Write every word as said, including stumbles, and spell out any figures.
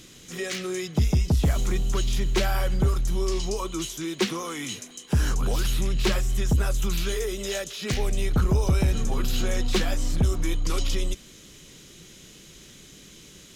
Ну иди, я предпочитаю мертвую воду святой. Большую часть из нас уже ни от чего не кроет. Большая часть любит ночи не...